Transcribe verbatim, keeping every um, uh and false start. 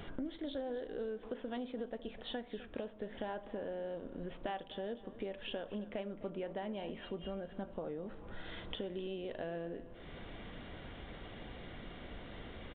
Myślę, że stosowanie się do takich trzech już prostych rad wystarczy. Po pierwsze, unikajmy podjadania i słodzonych napojów, czyli